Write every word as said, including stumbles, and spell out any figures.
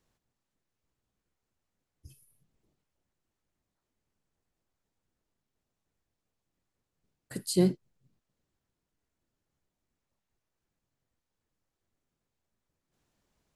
그치?